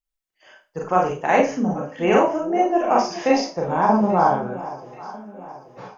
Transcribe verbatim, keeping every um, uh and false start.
De kwaliteit fan de makreel wurdt minder as de fisk te waarm bewaarre wurdt.